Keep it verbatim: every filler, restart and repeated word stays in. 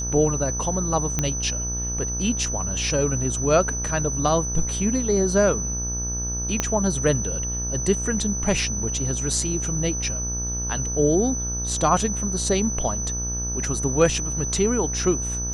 born of their common love of nature, but each one has shown in his work a kind of love peculiarly his own. Each one has rendered a different impression which he has received from nature, and all, starting from the same point, which was the worship of material truth,